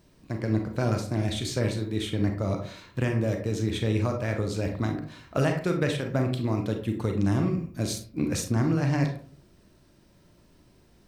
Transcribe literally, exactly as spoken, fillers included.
ennek a felhasználási szerződésének a rendelkezései határozzák meg. A legtöbb esetben kimondhatjuk, hogy nem, ezt, ezt nem lehet.